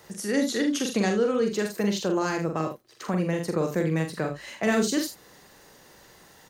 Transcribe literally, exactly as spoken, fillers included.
It's, it's interesting. I literally just finished a live about twenty minutes ago, thirty minutes ago, and I was just